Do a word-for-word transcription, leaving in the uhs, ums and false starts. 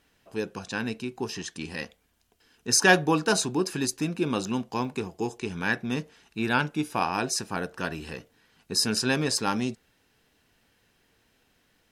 تقویت پہنچانے کی کوشش کی ہے۔ اس کا ایک بولتا ثبوت فلسطین کی مظلوم قوم کے حقوق کی حمایت میں ایران کی فعال سفارتکاری ہے۔ اس سلسلے میں اسلامی